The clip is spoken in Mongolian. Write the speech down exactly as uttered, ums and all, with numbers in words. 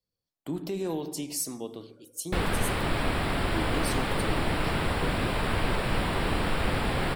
Дүүтэйгээ уулзъя гэсэн бодвол эцсийн эцэст дүүтэй суух зүйл.